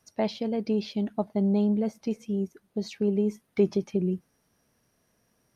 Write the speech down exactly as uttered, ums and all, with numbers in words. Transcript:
Special edition of "The Nameless Disease" was released digitally.